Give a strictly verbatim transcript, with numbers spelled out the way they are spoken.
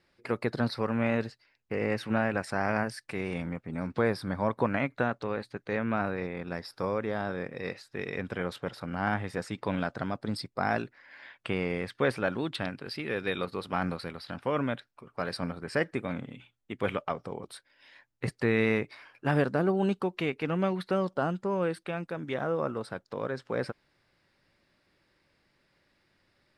Creo que Transformers es una de las sagas que, en mi opinión, pues mejor conecta todo este tema de la historia de este entre los personajes y así con la trama principal, que es pues la lucha entre sí de, de los dos bandos de los Transformers, cu- cuáles son los Decepticons y, y pues los Autobots. Este, la verdad, lo único que, que no me ha gustado tanto es que han cambiado a los actores, pues